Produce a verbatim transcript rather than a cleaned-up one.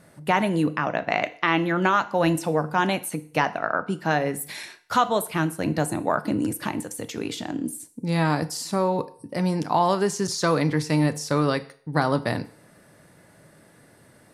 getting you out of it. And you're not going to work on it together because couples counseling doesn't work in these kinds of situations. Yeah, it's so, I mean, all of this is so interesting and it's so like relevant.